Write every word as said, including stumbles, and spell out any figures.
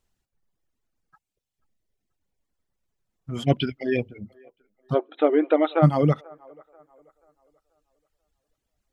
بالظبط، دي حقيقة. طب طب انت مثلا هقول لك